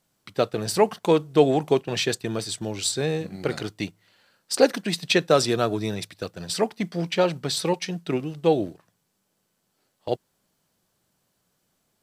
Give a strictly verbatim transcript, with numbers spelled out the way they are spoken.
изпитателен срок, договор, който на шестия месец може да се прекрати. Да. След като изтече тази една година изпитателен срок, ти получаваш безсрочен трудов договор.